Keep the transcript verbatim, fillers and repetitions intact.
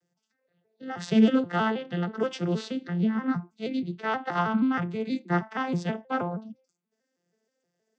La sede locale della Croce Rossa Italiana è dedicata a Margherita Kaiser Parodi.